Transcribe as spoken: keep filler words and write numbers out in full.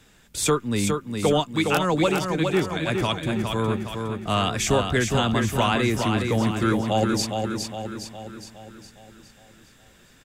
Certainly, certainly. Go on. We, go I don't know on, what he's going to do. do. I talked to him for, for uh, a short uh, period of time on Friday as he was going through all this, all this, all this, all this, all this.